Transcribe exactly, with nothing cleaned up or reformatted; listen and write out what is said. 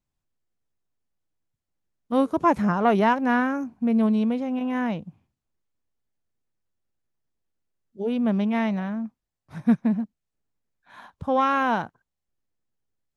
เออก็ผัดหาอร่อยยากนะเมนูนี้ไม่ใช่ง่ายๆอุ้ยมันไม่ง่ายนะเพราะว่า